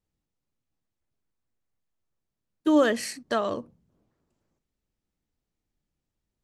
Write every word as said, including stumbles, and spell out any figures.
对，是的。